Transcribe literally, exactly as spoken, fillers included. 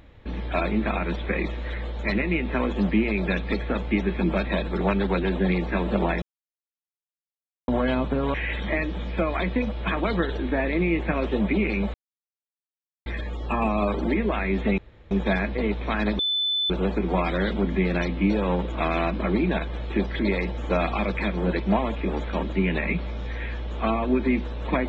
uh, into outer space. And any intelligent being that picks up Beavis and Butthead would wonder whether there's any intelligent life way out there. And so I think, however, that any intelligent being uh, realizing that a planet with liquid water would be an ideal uh, arena to create the autocatalytic molecules called D N A uh, would be quite